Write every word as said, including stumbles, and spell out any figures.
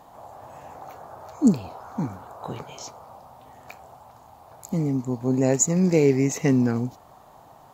Yeah, oh my goodness. And then Boo Boo loves them babies, and no.